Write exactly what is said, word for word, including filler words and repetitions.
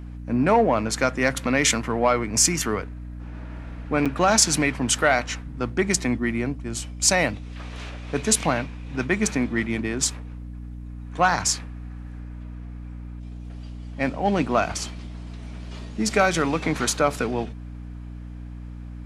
and no one has got the explanation for why we can see through it. When glass is made from scratch, the biggest ingredient is sand. At this plant, the biggest ingredient is glass. And only glass. These guys are looking for stuff that will